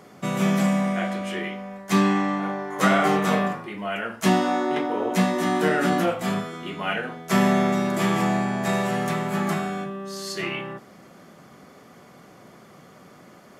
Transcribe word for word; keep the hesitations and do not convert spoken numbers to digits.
Back to G. A crowd of B minor people turn to E minor. C.